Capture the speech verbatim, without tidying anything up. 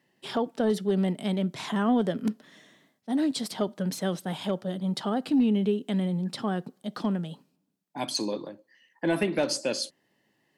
help those women and empower them, they don't just help themselves, they help an entire community and an entire economy. Absolutely. And I think that's that's